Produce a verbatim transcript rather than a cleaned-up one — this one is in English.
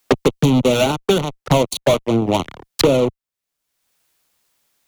the team thereafter have called sparkling wine. So